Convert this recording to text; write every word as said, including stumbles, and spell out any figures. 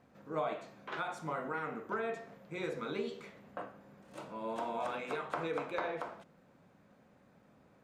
Right, that's my round of bread. Here's my leek. Oh, yep, here we go.